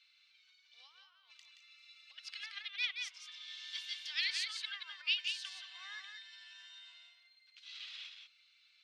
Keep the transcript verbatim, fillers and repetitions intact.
What's gonna happen next? Is the dinosaur gonna rage so hard?